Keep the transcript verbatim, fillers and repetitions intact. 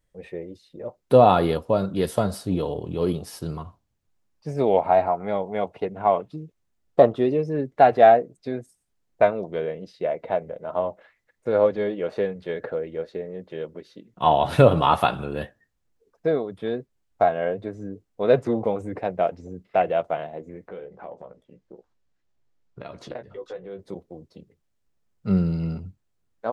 同学一起哦。对啊，也换也算是有有隐私吗？就是我还好，没有没有偏好，就是感觉就是大家就是三五个人一起来看的，然后最后就有些人觉得可以，有些人就觉得不行，哦，就很麻烦，对不对？所以我觉得反而就是我在租屋公司看到，就是大家反而还是个人套房居多，了解但有可了解。能就是住附近。嗯，然